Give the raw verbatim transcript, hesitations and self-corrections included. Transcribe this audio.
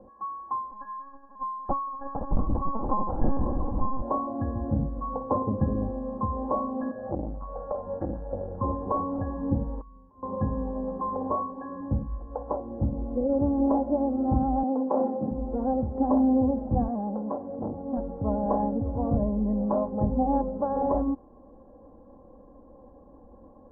Freunde noch mein Herz bei